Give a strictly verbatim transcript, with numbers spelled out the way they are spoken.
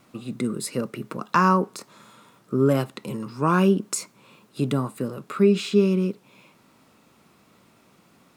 you do is help people out, left and right. You don't feel appreciated.